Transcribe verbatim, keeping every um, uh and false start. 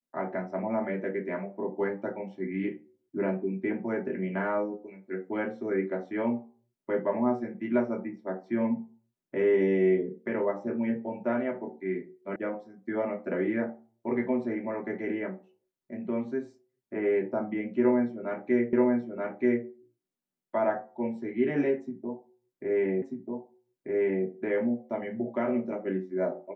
alcanzamos la meta que teníamos propuesta conseguir durante un tiempo determinado, con nuestro esfuerzo, dedicación, pues vamos a sentir la satisfacción, eh, pero va a ser muy espontánea porque no le da un sentido a nuestra vida, porque conseguimos lo que queríamos. Entonces, eh, también quiero mencionar que, quiero mencionar que para conseguir el éxito, eh, éxito, eh, debemos también buscar nuestra felicidad.